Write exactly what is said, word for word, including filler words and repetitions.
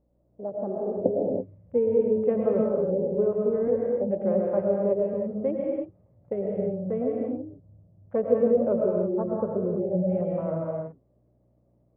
l'Assemblée, the General Assembly will hear an address by His Excellency, Thein Sein, President of the Republic of the Union of Myanmar.